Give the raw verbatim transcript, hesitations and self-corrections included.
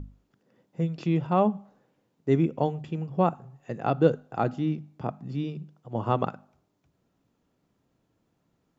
Heng Chee How David Ong Kim Huat and Abdul Aziz Pakkeer Mohamed